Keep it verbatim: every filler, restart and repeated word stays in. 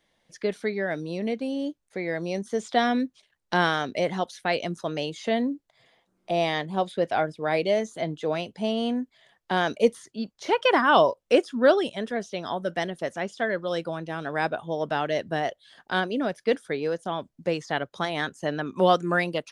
It's good for your immunity, for your immune system. Um, it helps fight inflammation and helps with arthritis and joint pain. Um, it's check it out. It's really interesting, all the benefits. I started really going down a rabbit hole about it, but um, you know, it's good for you. It's all based out of plants and the well, the moringa